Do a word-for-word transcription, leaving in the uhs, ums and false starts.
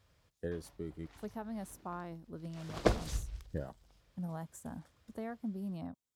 It is spooky. It's like having a spy living in your house. Yeah. And Alexa. But they are convenient.